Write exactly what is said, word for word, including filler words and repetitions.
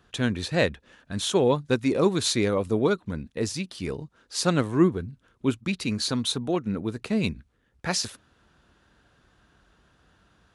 turned his head, and saw that the overseer of the workmen, Ezekiel, son of Reuben, was beating some subordinate with a cane. Pacify.